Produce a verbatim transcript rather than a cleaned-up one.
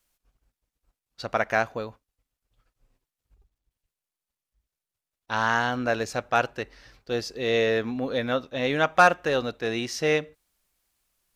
O sea, para cada juego. Ándale, esa parte. Entonces, eh, mu- en ot- hay una parte donde te dice